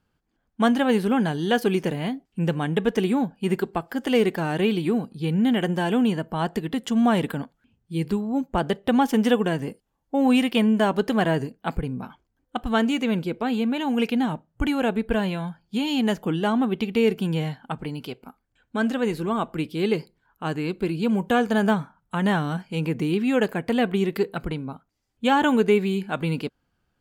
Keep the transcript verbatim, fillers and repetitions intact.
மந்திரவாதி சொல்லும், நல்லா சொல்லித்தரேன். இந்த மண்டபத்திலையும் இதுக்கு பக்கத்துல இருக்க அறையிலையும் என்ன நடந்தாலும் நீ இதை பார்த்துக்கிட்டு சும்மா இருக்கணும். எதுவும் பதட்டமா செஞ்சிடக்கூடாது. உன் உயிருக்கு எந்த ஆபத்தும் வராது அப்படின்பா. அப்ப வந்தியத்தேவன் கேட்பான், என் மேல உங்களுக்கு என்ன அப்படி ஒரு அபிப்பிராயம்? ஏன் என்ன கொல்லாம விட்டுக்கிட்டே இருக்கீங்க அப்படின்னு கேட்பான். மந்திரவாதி சொல்லுவான், அப்படி கேளு, அது பெரிய முட்டாள்தனம் தான். ஆனா எங்க தேவியோட கட்டளை அப்படி இருக்கு அப்படின்பா. யார் உங்க தேவி அப்படின்னு கேட்பான்.